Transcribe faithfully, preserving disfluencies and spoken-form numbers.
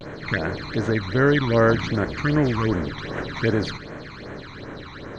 cat is a very large nocturnal rodent that is